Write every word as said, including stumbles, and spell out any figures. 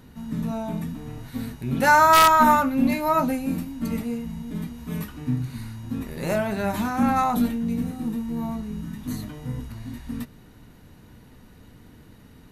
And down in New Orleans, yeah. There is a house in New Orleans.